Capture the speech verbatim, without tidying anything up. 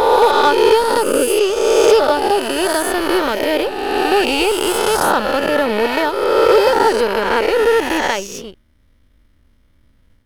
ଅତ୍ୟଧିକ ଦୁଇ ଦଶନ୍ଧି ମଧ୍ୟରେ ରିଏଲ ଇଷ୍ଟେଟ ସମ୍ପତ୍ତିର ମୂଲ୍ୟ ଉଲ୍ଲେଖଯୋଗ୍ୟ ଭାବେ ବୃଦ୍ଧି ପାଇଛି।